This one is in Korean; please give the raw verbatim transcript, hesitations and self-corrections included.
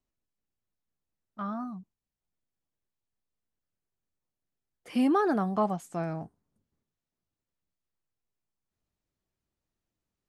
아, 대만은 안 가봤어요.